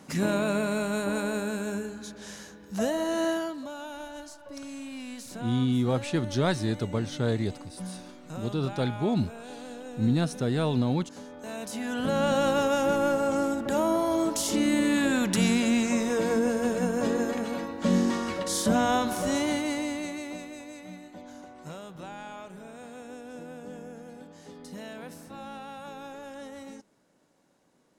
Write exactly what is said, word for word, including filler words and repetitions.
И вообще в джазе это большая редкость. Вот этот альбом у меня стоял на очень...